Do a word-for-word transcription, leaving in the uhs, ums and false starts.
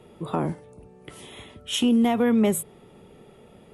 her. She never missed